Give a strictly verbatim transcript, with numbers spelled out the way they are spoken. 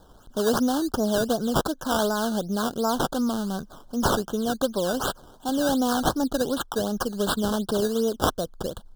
It was known to her that Mister Carlyle had not lost a moment in seeking a divorce, and the announcement that it was granted was now daily expected.